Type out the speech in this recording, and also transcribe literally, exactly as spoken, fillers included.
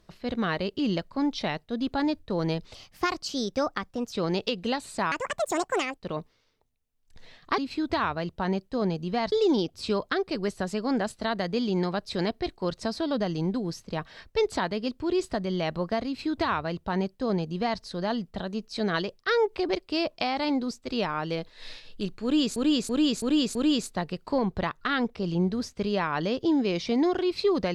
affermare il concetto di panettone farcito, attenzione, e glassato, attenzione, con altro. Rifiutava il panettone diverso. All'inizio anche questa seconda strada dell'innovazione è percorsa solo dall'industria. Pensate che il purista dell'epoca rifiutava il panettone diverso dal tradizionale anche perché era industriale. Il purista, purista, purista, purista che compra anche l'industriale invece non rifiuta il